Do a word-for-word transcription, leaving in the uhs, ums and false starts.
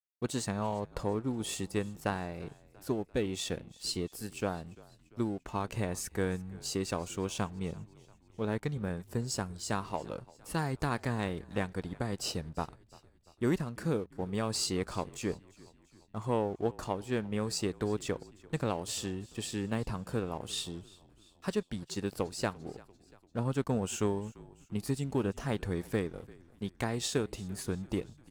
我只想要投入时间在做备审、写自传、录 podcast 跟写小说上面。我来跟你们分享一下好了。在大概两个礼拜前吧，有一堂课我们要写考卷，然后我考卷没有写多久，那个老师就是那一堂课的老师，他就笔直的走向我，然后就跟我说：“你最近过得太颓废了，你该设停损点。”